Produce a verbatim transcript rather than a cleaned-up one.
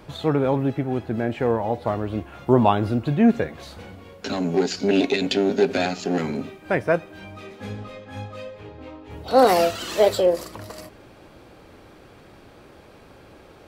sort of elderly people with dementia or Alzheimer's and reminds them to do things. Come with me into the bathroom. Thanks, Dad. Hi, Richard.